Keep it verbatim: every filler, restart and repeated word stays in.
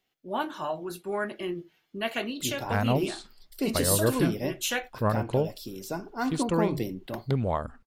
Wanhal was born in Nechanice, Bohemia. Fece istituire, accanto alla chiesa, anche un convento. Memoir.